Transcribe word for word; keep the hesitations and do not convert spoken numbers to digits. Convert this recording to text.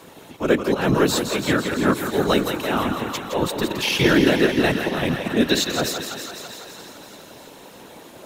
What a glamorous figure in your full-length gown which boasted the sheer netted neckline and disgust.